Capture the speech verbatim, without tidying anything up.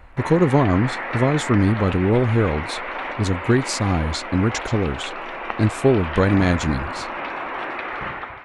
The coat of arms, devised for me by the Royal Heralds, was of great size and rich colors, and full of bright imaginings.